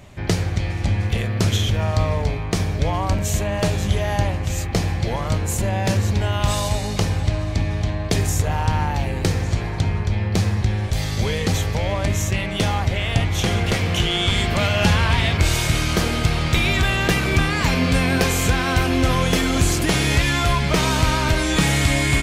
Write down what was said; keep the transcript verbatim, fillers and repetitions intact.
In the show, one says yes, one says no. Decide which voice in your head you can keep alive. Even in madness, I know you still believe.